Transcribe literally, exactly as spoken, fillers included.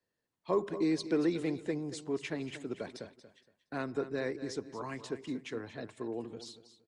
Hope is believing things will change for the better and that there is a brighter future ahead for all of us.